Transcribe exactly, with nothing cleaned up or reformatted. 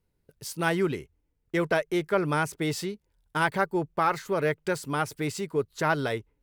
स्नायुले एउटा एकल मांसपेसी, आँखाको पार्श्व रेक्टस मांसपेसीको चाललाई